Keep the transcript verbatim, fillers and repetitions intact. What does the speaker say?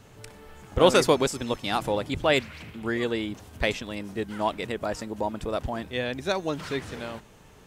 But also, it's what Whistle's been looking out for. Like, he played really patiently and did not get hit by a single bomb until that point. Yeah, and he's at one sixty now.